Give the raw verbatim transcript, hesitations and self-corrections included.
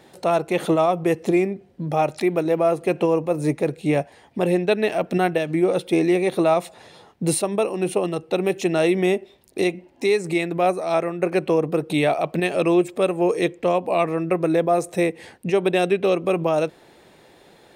रफ्तार के ख़िलाफ़ बेहतरीन भारतीय बल्लेबाज के तौर पर जिक्र किया। महेंद्र ने अपना डेब्यू ऑस्ट्रेलिया के ख़िलाफ़ दिसंबर उन्नीस सौ उनहत्तर में चेन्नई में एक तेज़ गेंदबाज ऑलराउंडर के तौर पर किया। अपने अरूज पर वो एक टॉप ऑलराउंडर बल्लेबाज थे जो बुनियादी तौर पर भारत